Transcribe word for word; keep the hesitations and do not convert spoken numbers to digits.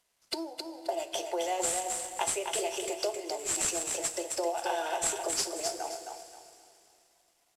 tú, tú para que puedas hacer que la gente tome una decisión respecto a si consume o no.